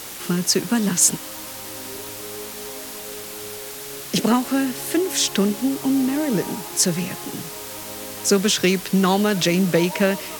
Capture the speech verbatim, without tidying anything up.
zu überlassen. Ich brauche fünf Stunden, um Marilyn zu werden. So beschrieb Norma Jane Baker